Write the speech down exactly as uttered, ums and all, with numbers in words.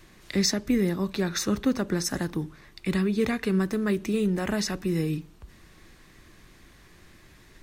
Esapide egokiak sortu eta plazaratu, erabilerak ematen baitie indarra esapideei.